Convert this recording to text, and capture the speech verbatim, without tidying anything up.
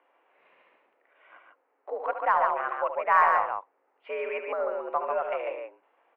กูก็เดาอนาคตไม่ได้หรอกชีวิตมึงต้องเลือกเอง